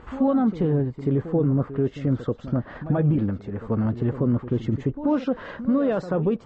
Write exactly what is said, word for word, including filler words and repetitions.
фоном, телефон мы включим, собственно, мобильным телефоном, а телефон мы включим чуть позже. Ну и о событиях